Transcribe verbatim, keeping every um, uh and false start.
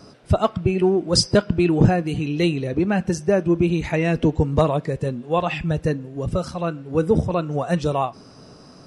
فأقبلوا واستقبلوا هذه الليلة بما تزداد به حياتكم بركة ورحمة وفخرا وذخرا وأجرا.